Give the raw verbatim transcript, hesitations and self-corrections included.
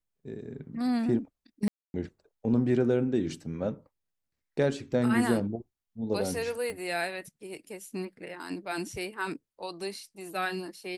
Ee, Hmm. firma. Onun biralarını da içtim ben. Gerçekten güzel. Aynen. Mu- Muğla'dan Başarılıydı çıktı. ya, evet, ke- kesinlikle. Yani ben şey, hem o dış dizaynı şey